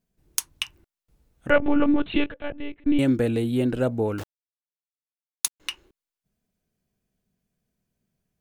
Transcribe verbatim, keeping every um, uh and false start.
Rabolo mochiek adek nie mbele yiend rabolo.